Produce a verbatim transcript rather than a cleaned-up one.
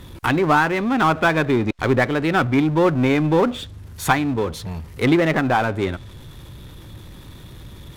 අනිවාර්යයෙන්ම නවත්වා ගත යුතුයි. අපි දැකලා තියෙනවා Billboard, name boards, sign boards එලි වෙනකන් දාලා තියෙනවා.